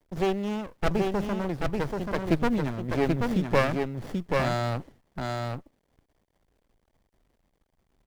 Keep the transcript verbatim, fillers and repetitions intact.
Zřejmě, abyste se mohli zúčastnit, tak připomínám, že musíte, že musíte uh, uh,